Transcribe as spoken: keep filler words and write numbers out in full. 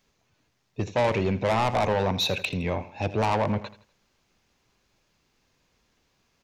Bydd fory yn braf ar ôl amser cinio, heblaw am y